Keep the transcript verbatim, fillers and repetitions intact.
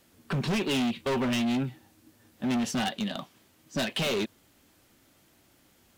completely overhanging. I mean, it's not, you know, it's not a cave.